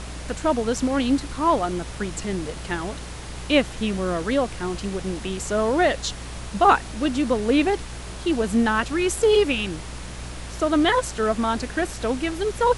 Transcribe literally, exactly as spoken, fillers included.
the trouble this morning to call on the pretended Count. If he were a real Count, he wouldn't be so rich. But, would you believe it? He was not receiving. So the master of Monte Cristo gives himself